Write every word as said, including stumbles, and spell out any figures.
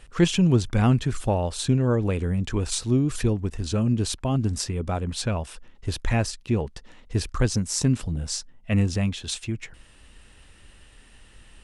Christian was bound to fall sooner or later into a slough filled with his own despondency about himself, his past guilt, his present sinfulness, and his anxious future.